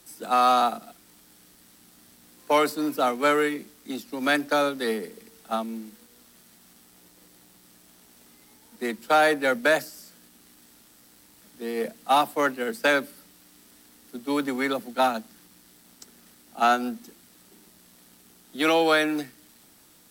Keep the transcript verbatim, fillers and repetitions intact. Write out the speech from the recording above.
uh, persons are very instrumental. They, um, they try their best. They offer themselves to do the will of God. And, you know, when